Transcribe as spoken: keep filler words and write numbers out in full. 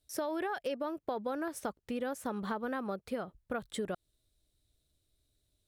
ସୌର ଏବଂ ପବନ ଶକ୍ତିର ସମ୍ଭାବନା ମଧ୍ୟ ପ୍ରଚୁର ।